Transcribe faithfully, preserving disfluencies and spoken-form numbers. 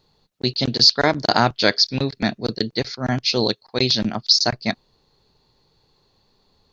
We can describe the object's movement with the differential equation of secant.